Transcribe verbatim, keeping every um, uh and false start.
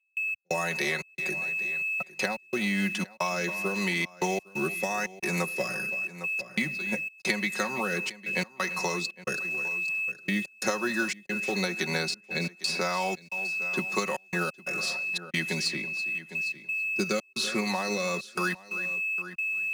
Blind and naked. I counsel you to buy from me gold refined in the fire. You can become rich and white clothes to wear. You can cover your shameful nakedness and salve to put on your eyes so you can see. To those whom I love,